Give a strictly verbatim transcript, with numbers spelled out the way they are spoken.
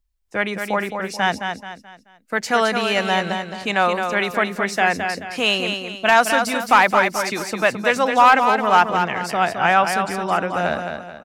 thirty to forty percent fertility, fertility and then, and then you know, you know thirty to forty percent pain. pain. But I also but do I also fibroids too. So, but there's a lot of overlap in there. So I, I also do a lot of the